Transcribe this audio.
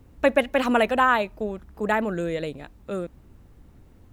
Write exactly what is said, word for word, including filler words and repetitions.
ไปไปไปทำอะไรก็ได้กูกูได้หมดเลยอะไรอย่างเงี้ยเออ